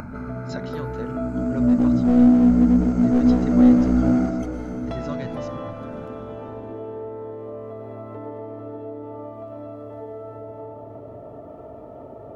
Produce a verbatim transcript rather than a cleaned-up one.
Sa clientèle englobe des particuliers, des petites et moyennes entreprises et des organismes.